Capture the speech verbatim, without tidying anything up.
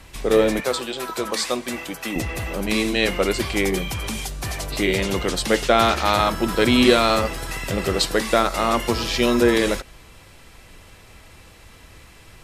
Pero en mi caso yo siento que es bastante intuitivo. A mí me parece que, que en lo que respecta a puntería, en lo que respecta a posición de la